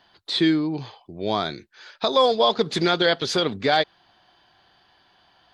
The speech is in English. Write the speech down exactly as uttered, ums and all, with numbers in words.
two, one. Hello and welcome to another episode of Guy